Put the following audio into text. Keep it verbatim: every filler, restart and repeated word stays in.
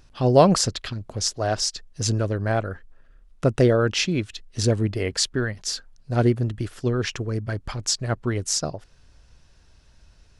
How long such conquests last is another matter. That they are achieved is everyday experience, not even to be flourished away by Potsnappery itself.